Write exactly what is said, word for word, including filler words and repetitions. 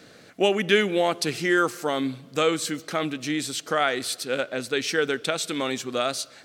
Well, we do want to hear from those who've come to Jesus Christ uh, as they share their testimonies with us.